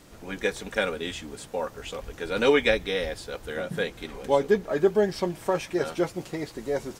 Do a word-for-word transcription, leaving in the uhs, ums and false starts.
we've got some kind of an issue with spark or something, because I know we got gas up there, I think, anyways. Well, I did I did bring some fresh gas uh, just in case the gas is